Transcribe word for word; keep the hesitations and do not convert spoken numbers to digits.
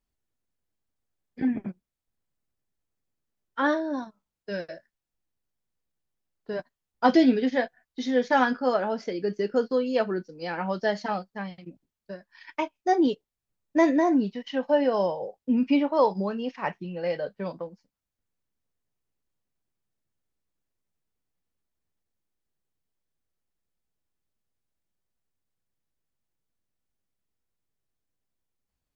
嗯啊，对对啊，对，你们就是就是上完课，然后写一个结课作业或者怎么样，然后再上上一门。对，哎，那你那那你就是会有，你们平时会有模拟法庭一类的这种东西？